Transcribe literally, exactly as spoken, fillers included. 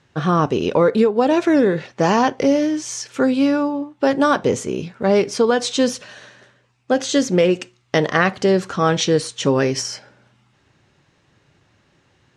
a hobby, or you know, whatever that is for you, but not busy, right? So let's just let's just make an active, conscious choice